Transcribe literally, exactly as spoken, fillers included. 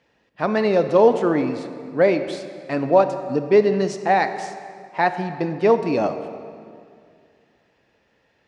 How many adulteries, rapes, and what libidinous acts hath he been guilty of?